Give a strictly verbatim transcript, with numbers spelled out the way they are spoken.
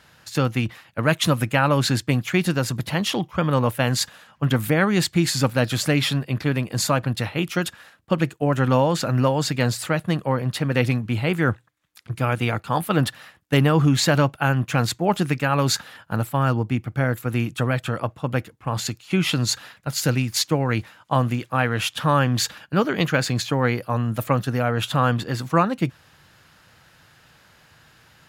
So the erection of the gallows is being treated as a potential criminal offence under various pieces of legislation, including incitement to hatred, public order laws and laws against threatening or intimidating behaviour. Gardaí are confident they know who set up and transported the gallows, and a file will be prepared for the Director of Public Prosecutions. That's the lead story on the Irish Times. Another interesting story on the front of the Irish Times is Veronica